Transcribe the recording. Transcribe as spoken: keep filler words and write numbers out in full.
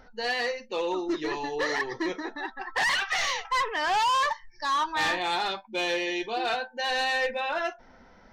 để tu dù nữa con mà happy birthday birthday